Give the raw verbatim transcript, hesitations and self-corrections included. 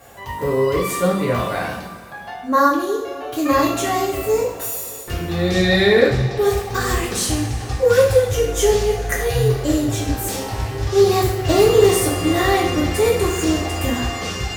Oh, it's gonna be alright. Mommy, can I drive it? No. But Archie, why don't you join your crane agency? We have endless supply of potato food.